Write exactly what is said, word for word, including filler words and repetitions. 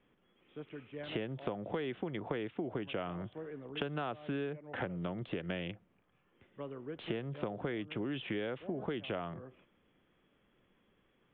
前总会妇女会副会长珍纳斯·肯农姐妹，前总会主日学副会长